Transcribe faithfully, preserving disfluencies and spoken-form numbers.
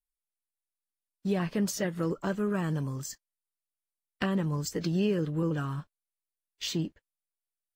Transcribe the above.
Yak and several other animals. Animals that yield wool are sheep,